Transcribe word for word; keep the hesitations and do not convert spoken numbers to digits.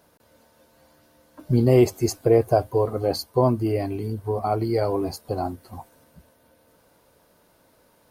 Mi ne estis preta por respondi en lingvo alia ol Esperanto.